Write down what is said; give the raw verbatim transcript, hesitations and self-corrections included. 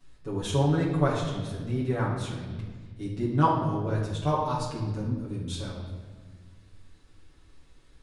There were so many questions that needed answering, he did not know where to stop asking them of himself.